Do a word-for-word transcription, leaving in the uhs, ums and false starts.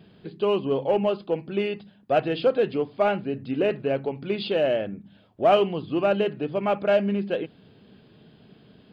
Stores were almost complete, but a shortage of funds had delayed their completion. While Muzuba led the former Prime Minister